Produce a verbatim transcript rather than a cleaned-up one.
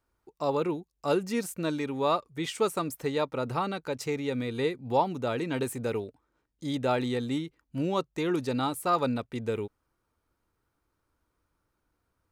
ಅವರು ಅಲ್ಜೀರ್ಸ್ನಲ್ಲಿರುವ ವಿಶ್ವಸಂಸ್ಥೆಯ ಪ್ರಧಾನ ಕಛೇರಿಯ ಮೇಲೆ ಬಾಂಬ್ ದಾಳಿ ನಡೆಸಿದರು, ಈ ದಾಳಿಯಲ್ಲಿ ಮೂವತ್ತೇಳು ಜನ ಸಾವನ್ನಪ್ಪಿದ್ದರು.